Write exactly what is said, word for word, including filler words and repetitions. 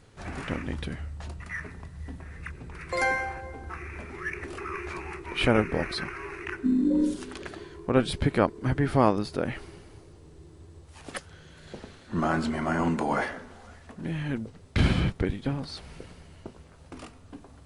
We don't need to. Shadow Boxer. What did I just pick up? Happy Father's Day. Reminds me of my own boy. Yeah, bet he does.